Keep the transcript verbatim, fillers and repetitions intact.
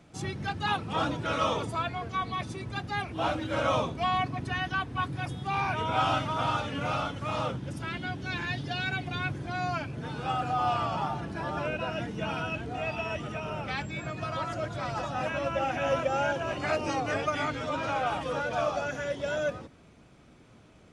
माशी कत्ल बंद करो, किसानों का माशी कत्ल बंद करो, कौन बचाएगा पाकिस्तान? इमरान खान, इमरान खान, किसानों का है यार इमरान खान। कैदी नंबर आठ सौ चार कैदी नंबर आठ सौ चार है यार।